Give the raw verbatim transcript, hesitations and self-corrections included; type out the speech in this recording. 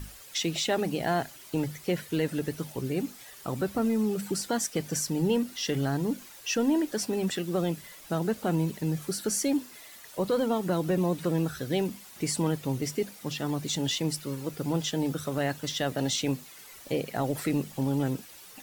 כשאישה מגיעה עם התקף לב לבית החולים, הרבה פעמים הוא מפוספס כי התסמינים שלנו שונים מתסמינים של גברים, והרבה פעמים הם מפוספסים. אותו דבר בהרבה מאוד דברים אחרים, תסמונת טרומביסטית, כמו שאמרתי שנשים מסתובבות המון שנים בחוויה קשה, ואנשים, הרופאים אומרים להם,